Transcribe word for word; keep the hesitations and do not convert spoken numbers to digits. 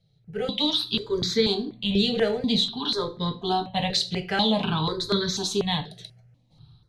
Brutus, inconscient, hi lliura un discurs al poble per explicar les raons de l'assassinat.